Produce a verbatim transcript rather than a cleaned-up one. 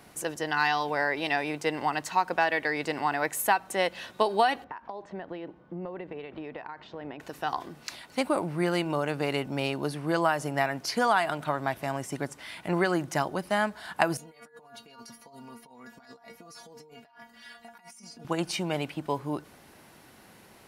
of denial where, you know, you didn't want to talk about it or you didn't want to accept it, but what ultimately motivated you to actually make the film? I think what really motivated me was realizing that until I uncovered my family secrets and really dealt with them, I was never going to be able to fully move forward with my life. It was holding me back. I see way too many people who